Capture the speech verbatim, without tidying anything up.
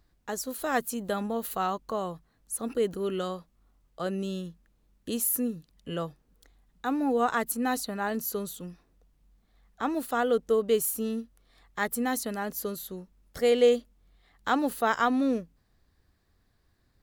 Asufaati dambɔ faa ɔkɔ sɔ́ɔ́npedu lɔ ɔni isi lɔ amu wɔ ati national sonsu amufa loto besi ati national sonsu trele amufa amu